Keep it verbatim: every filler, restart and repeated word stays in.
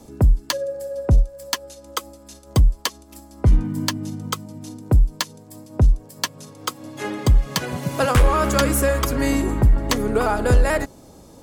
Well, I watch what you said to me, even though I don't let it.